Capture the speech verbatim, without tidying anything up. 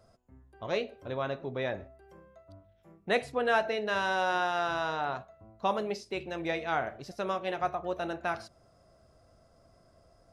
Okay? Maliwanag po ba yan? Next po natin na uh, common mistake ng B I R. Isa sa mga kinakatakutan ng tax